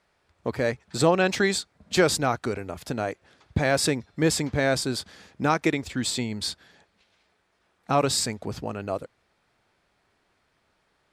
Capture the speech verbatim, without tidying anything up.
Okay, zone entries, just not good enough tonight. Passing, missing passes, not getting through seams, out of sync with one another.